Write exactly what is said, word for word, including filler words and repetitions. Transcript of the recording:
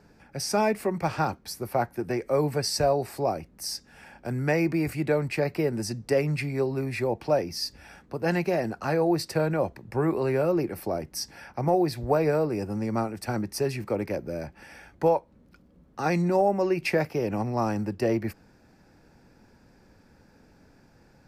Aside from perhaps the fact that they oversell flights, and maybe if you don't check in, there's a danger you'll lose your place. But then again, I always turn up brutally early to flights. I'm always way earlier than the amount of time it says you've got to get there. But I normally check in online the day before.